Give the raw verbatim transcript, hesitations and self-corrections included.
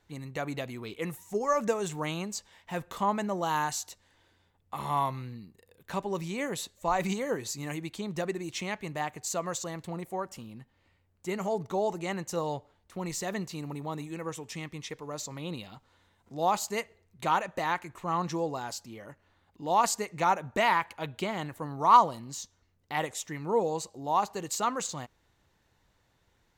in W W E. And four of those reigns have come in the last um, couple of years, five years. You know, he became W W E champion back at SummerSlam twenty fourteen. Didn't hold gold again until twenty seventeen when he won the Universal Championship at WrestleMania. Lost it, got it back at Crown Jewel last year. Lost it, got it back again from Rollins at Extreme Rules. Lost it at SummerSlam.